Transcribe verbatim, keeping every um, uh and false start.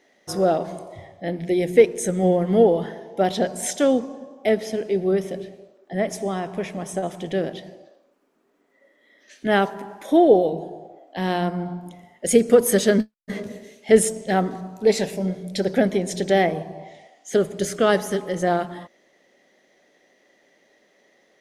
as well, and the effects are more and more, but it's still absolutely worth it, and that's why I push myself to do it. Now, Paul, um, as he puts it in his um, letter from to the Corinthians today, sort of describes it as our